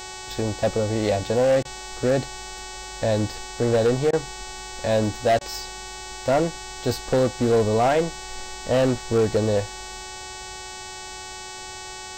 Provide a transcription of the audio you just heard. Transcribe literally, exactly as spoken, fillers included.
some type of yeah generate grid, and bring that in here, and that's done. Just pull it below the line, and we're gonna